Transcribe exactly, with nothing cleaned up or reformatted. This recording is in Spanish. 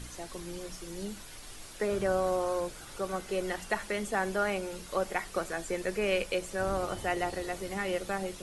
sea conmigo o sin mí, pero como que no estás pensando en otras cosas. Siento que eso, o sea, las relaciones abiertas, eso